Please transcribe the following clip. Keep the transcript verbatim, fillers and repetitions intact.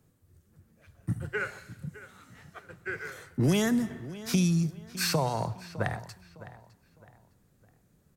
When he saw that,